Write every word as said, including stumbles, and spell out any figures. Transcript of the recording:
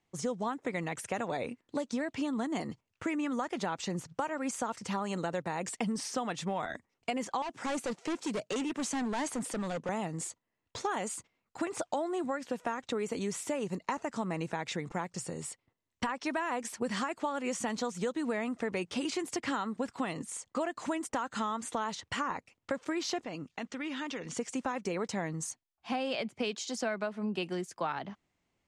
you'll want for your next getaway, like European linen, premium luggage options, buttery soft Italian leather bags, and so much more. And is all priced at fifty to eighty percent less than similar brands. Plus, Quince only works with factories that use safe and ethical manufacturing practices. Pack your bags with high-quality essentials you'll be wearing for vacations to come with Quince. Go to quince.com slash pack for free shipping and three sixty-five day returns. Hey, it's Paige DeSorbo from Giggly Squad.